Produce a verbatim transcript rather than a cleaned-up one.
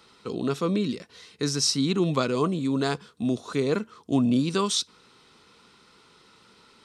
una familia, es decir, un varón y una mujer unidos